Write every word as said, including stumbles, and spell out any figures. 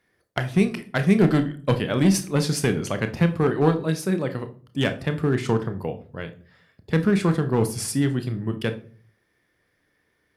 I think I think a good okay, at least let's just say this, like a temporary, or let's say like a yeah, temporary short-term goal, right? Temporary short-term goal is to see if we can mo- get